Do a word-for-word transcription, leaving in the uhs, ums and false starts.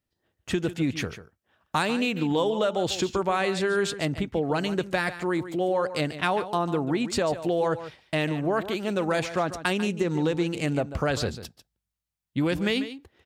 to the future. I need low-level supervisors and people running the factory floor and out on the retail floor and working in the restaurants. I need them living in the present. You with me?